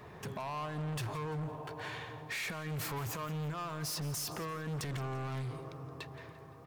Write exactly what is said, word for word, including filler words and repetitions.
awe and hope shine forth on us in splendid light.